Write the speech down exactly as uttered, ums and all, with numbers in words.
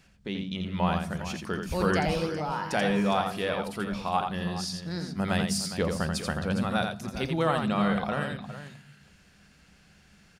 be in my friendship group or through daily life, daily life, yeah, or through partners, mm. my mates, girlfriends, friends, or anything like that. The people where I know, I don't.